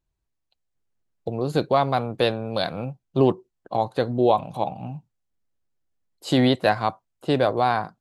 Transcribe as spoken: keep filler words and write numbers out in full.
ผมรู้สึกว่ามันเป็นเหมือนหลุดออกจากบ่วงของชีวิตอะครับที่แบบว่า